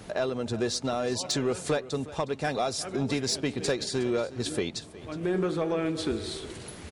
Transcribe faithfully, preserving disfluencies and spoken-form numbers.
element of this now is to reflect on public anger, as indeed the Speaker takes to uh, his feet. On members' allowances,